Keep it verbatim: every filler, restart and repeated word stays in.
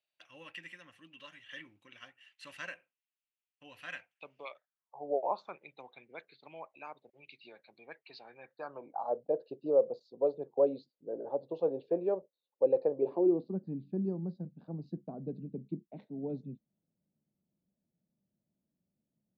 هو كده كده مفروض ضهري حلو وكل حاجه، بس هو فرق، هو فرق. طب هو اصلا انت هو كان بيركز طالما هو لعب تمارين كتيره، كان بيركز على انك تعمل عدات كتيره بس بوزن كويس لحد توصل للفيلير، ولا كان بيحاول يوصلك للفيلير مثلا في خمس ست عدات اللي انت بتجيب اخر وزن